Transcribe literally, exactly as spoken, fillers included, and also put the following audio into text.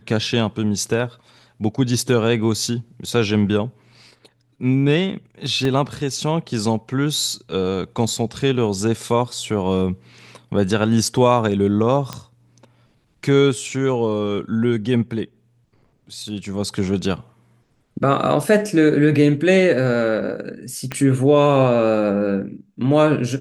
caché, un peu mystère. Beaucoup d'easter eggs aussi, ça j'aime bien. Mais j'ai l'impression qu'ils ont plus euh, concentré leurs efforts sur, euh, on va dire, l'histoire et le lore que sur euh, le gameplay, si tu vois ce que je veux dire. Ben, en fait, le, le gameplay, euh, si tu vois, euh, moi, je,